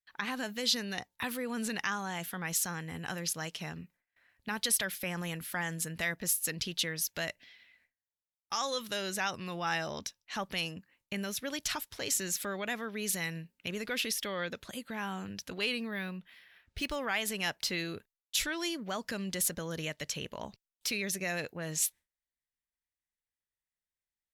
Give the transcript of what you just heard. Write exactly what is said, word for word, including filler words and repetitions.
I have a vision that everyone's an ally for my son and others like him. Not just our family and friends and therapists and teachers, but all of those out in the wild helping in those really tough places for whatever reason, maybe the grocery store, the playground, the waiting room, people rising up to truly welcome disability at the table. Two years ago, it was